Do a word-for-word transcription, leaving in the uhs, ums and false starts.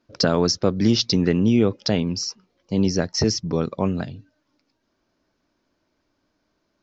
The chapter was published in "The New York Times" and is accessible online.